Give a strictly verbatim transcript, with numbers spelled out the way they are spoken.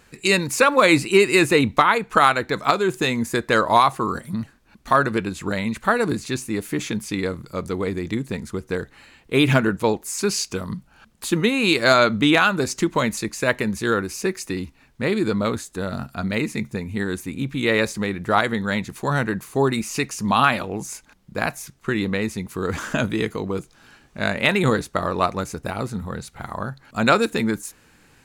In some ways, it is a byproduct of other things that they're offering. Part of it is range. Part of it is just the efficiency of, of the way they do things with their eight hundred volt system. To me, uh, beyond this two point six seconds, zero to sixty, maybe the most uh, amazing thing here is the E P A estimated driving range of four hundred forty-six miles. That's pretty amazing for a vehicle with uh, any horsepower, a lot less one thousand horsepower. Another thing that's